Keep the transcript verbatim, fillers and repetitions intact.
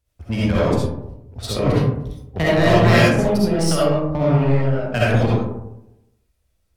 niet dood. Of zo. En hij komt tenminste ook gewoon weer. En hij komt ook